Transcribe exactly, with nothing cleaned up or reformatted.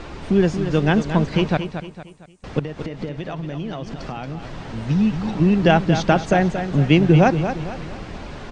Gefühl, das ist so ein ganz konkreter, und der, der, der wird auch in Berlin ausgetragen. Wie grün darf eine Stadt sein und wem gehört die?